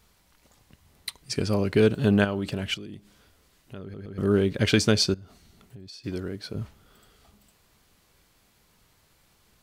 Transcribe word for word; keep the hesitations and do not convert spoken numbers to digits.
These guys all look good. And now we can actually, now that we have a rig, actually it's nice to maybe see the rig. So